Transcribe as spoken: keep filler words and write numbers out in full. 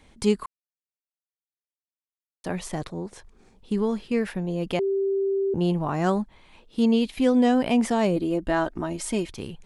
Do are settled. He will hear from me again. Meanwhile, he need feel no anxiety about my safety.